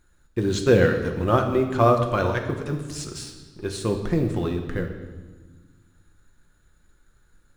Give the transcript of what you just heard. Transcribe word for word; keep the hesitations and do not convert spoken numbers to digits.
It is there that monotony caused by lack of emphasis is so painfully apparent.